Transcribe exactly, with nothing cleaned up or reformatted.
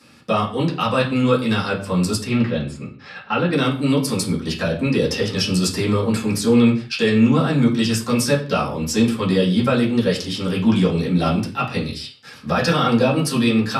Und arbeiten nur innerhalb von Systemgrenzen. Alle genannten Nutzungsmöglichkeiten der technischen Systeme und Funktionen stellen nur ein mögliches Konzept dar und sind von der jeweiligen rechtlichen Regulierung im Land abhängig. Weitere Angaben zu den